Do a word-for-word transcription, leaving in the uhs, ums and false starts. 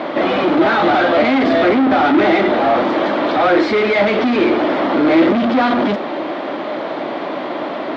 यहाँ पर भैंस परिंदा में, और शेर यह है कि मैं भी क्या